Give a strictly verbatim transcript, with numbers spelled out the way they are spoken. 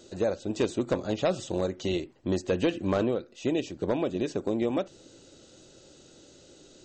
a jihar sun ce su kam an sha su sun warke. Mister George Emmanuel shine shugaban majalisar kungiyoyin